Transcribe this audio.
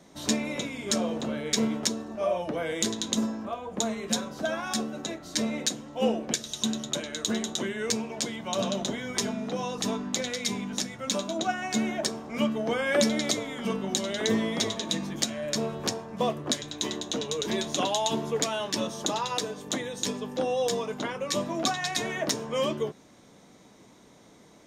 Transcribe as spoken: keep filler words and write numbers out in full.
See, away, away, away down south of Dixie. Oh, Missus Mary Will the Weaver, William was a gay deceiver. Look away, look away, look away to Dixieland. But when he put his arms around her, smiled as fierce as a forty pounder. Look away, look away.